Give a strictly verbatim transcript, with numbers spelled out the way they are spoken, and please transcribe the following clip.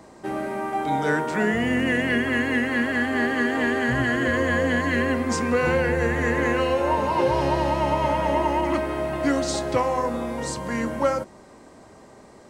Their dreams may own, your storms be weathered.